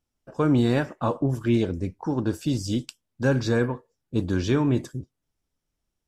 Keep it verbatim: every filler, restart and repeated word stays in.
C'est la première à ouvrir des cours de physique, d'algèbre et de géométrie.